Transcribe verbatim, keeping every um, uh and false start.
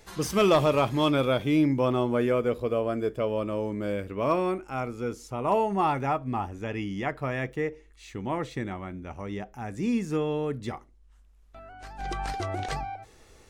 بسم الله الرحمن الرحیم. با نام و یاد خداوند توانا و مهربان. عرض سلام و ادب محضری یکایک شما شنونده های عزیز و جان.